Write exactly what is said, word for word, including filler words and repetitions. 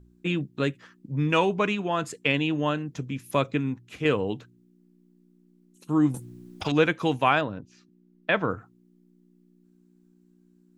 like nobody wants anyone to be fucking killed through political violence ever.